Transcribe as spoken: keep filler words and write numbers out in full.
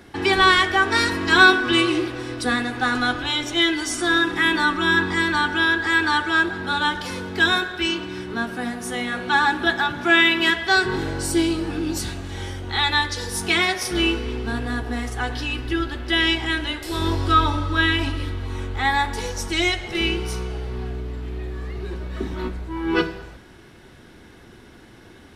Feel like I'm incomplete, trying to find my place in the sun, and I run and I run and I run, but I can't compete. My friends say I'm fine, but I'm fraying at the seams, and I just can't sleep. My nightmares I keep through the day, and they won't go away, and I taste defeat.